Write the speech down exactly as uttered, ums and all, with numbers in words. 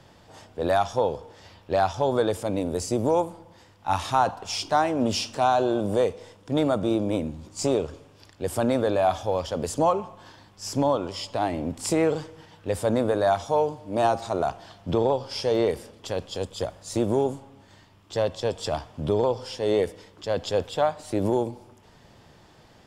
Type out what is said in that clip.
ולאחור. לאחור ולפנים וסיבוב. אחת, שתיים, משקל ופנימה בימין, ציר, לפנים ולאחור עכשיו בשמאל. שמאל, שתיים, ציר, לפנים ולאחור, מההתחלה. דרוך שייף, צ'ה צ'ה צ'ה, סיבוב, צ'ה צ'ה צ'ה. דרוך שייף, צ'ה צ'ה צ'ה, סיבוב.